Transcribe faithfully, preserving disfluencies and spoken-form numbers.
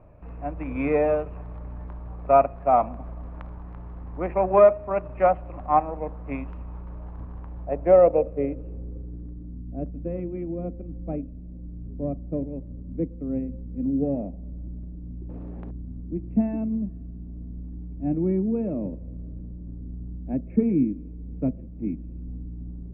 and the years that are come, we shall work for a just and honorable peace, a durable peace, as today we work and fight for a total victory in war. We can and we will achieve such a peace.